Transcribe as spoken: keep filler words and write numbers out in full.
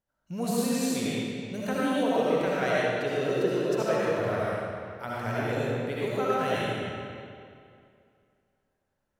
मुस्रि नोंथांनि मददनि थाखाय जोबोद जोबोद साबायखर थाबाय। आं थारैनो बेखौ बाख्नायो।